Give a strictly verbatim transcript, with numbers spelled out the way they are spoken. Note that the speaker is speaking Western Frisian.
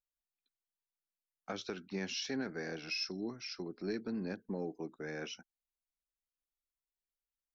As der gjin sinne wêze soe, soe it libben net mooglik wêze.